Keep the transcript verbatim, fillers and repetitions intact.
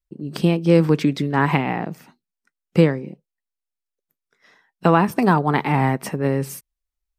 You can't give what you do not have, period. The last thing I want to add to this